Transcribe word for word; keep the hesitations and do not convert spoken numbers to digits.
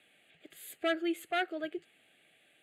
It's sparkly sparkle like it's